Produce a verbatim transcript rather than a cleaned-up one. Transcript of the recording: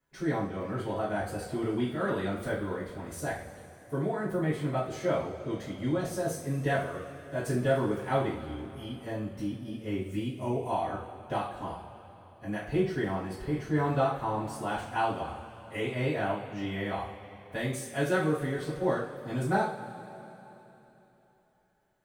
Patreon donors will have access to it a week early on February twenty-second. For more information about the show, go to U S S Endeavor, that's Endeavor without a U, E N D E A V O R, dot com. And that Patreon is patreon.com slash Algar, A A L G A R. Thanks, as ever, for your support, and as Matt